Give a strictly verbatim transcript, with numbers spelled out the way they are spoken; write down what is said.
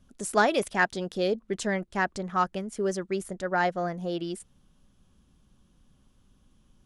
"The slightest, Captain Kidd," returned Captain Hawkins, who was a recent arrival in Hades.